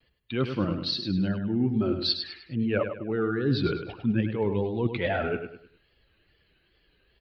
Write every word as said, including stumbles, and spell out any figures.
difference in their movements, and yet where is it when they go to look at it?